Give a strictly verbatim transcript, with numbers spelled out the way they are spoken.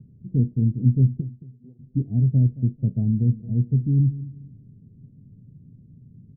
Hintergrund unterstützt die Arbeit des Verbandes außerdem